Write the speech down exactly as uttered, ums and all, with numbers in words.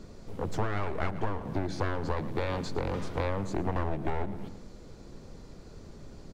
That's why I, I don't do songs like Dance, Dance, Dance, even though we did.